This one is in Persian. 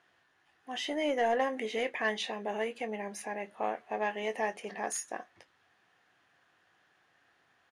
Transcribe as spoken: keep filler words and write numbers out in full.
ماشین ایده‌آلم ویژهی پنجشنبه‌هایی که میرم سر کار و بقیه تعطیل هستند.